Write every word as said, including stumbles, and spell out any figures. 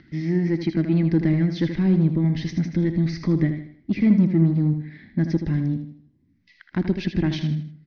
Z zaciekawieniem dodając, że fajnie, bo mam szesnastoletnią Skodę i chętnie wymienił na co pani. A to przepraszam.